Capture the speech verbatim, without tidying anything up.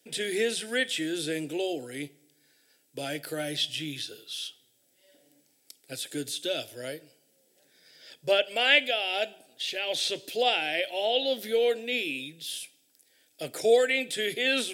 to his riches and glory by Christ Jesus. That's good stuff, right? But my God shall supply all of your needs according to his